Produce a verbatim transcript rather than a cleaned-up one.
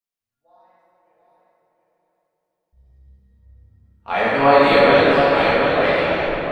I have no idea.